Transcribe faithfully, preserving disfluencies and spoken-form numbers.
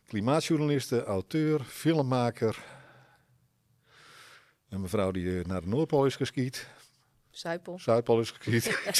Klimaatjournaliste, auteur, filmmaker. Een mevrouw die naar de Noordpool is geskiet. Zuidpool. Zuidpool is geskiet. Ik